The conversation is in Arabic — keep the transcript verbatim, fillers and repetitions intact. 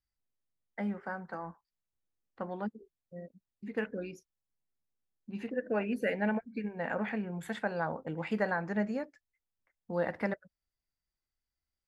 ايوه فهمت اه. طب والله آه، دي فكره كويسه. دي فكره كويسه ان انا ممكن اروح المستشفى الع- الوحيده اللي عندنا ديت واتكلم.